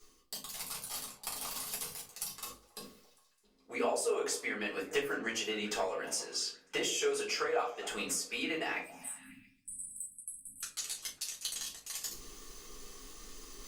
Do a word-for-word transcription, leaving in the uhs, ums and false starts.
We also experiment with different rigidity tolerances. This shows a trade-off between speed and accuracy.